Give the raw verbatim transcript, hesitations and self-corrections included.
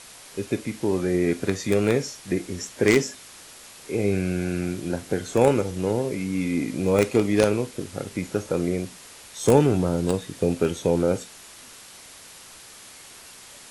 este tipo de presiones de estrés en las personas, ¿no? Y no hay que olvidarnos que los artistas también son humanos y son personas